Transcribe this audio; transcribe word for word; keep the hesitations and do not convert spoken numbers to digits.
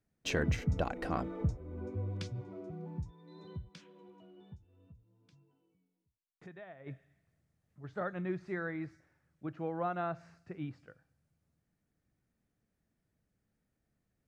church dot com. Today, we're starting a new series which will run us to Easter.